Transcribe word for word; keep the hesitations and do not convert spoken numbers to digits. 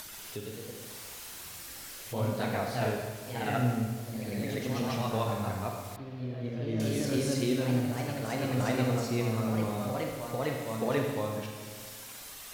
Und da gab es halt eine Vorhang. Die Szenen, kleinere Szenen haben wir vor dem Vorhang